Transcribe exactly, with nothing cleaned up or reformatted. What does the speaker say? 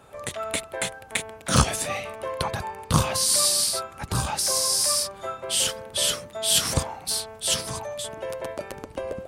Crever dans d'atroces, atroces sou- sou- souffrances, souffrances.